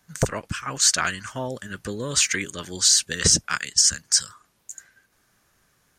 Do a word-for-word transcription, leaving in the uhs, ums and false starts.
Thorpe House Dining Hall in a below street level space at its centre.